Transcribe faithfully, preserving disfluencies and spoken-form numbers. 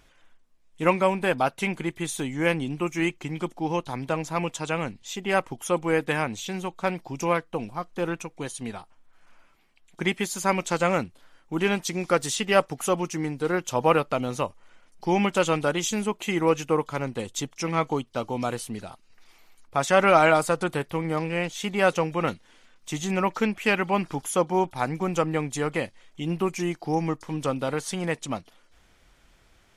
이런 가운데 마틴 그리피스 유엔 인도주의 긴급구호 담당 사무차장은 시리아 북서부에 대한 신속한 구조활동 확대를 촉구했습니다. 그리피스 사무차장은 우리는 지금까지 시리아 북서부 주민들을 저버렸다면서 구호물자 전달이 신속히 이루어지도록 하는데 집중하고 있다고 말했습니다. 바샤르 알 아사드 대통령의 시리아 정부는 지진으로 큰 피해를 본 북서부 반군 점령 지역에 인도주의 구호물품 전달을 승인했지만